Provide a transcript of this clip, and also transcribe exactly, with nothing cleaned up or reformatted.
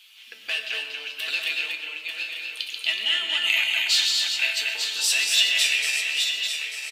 the bedroom, the living room, and now what happens? Let's suppose the same scenario.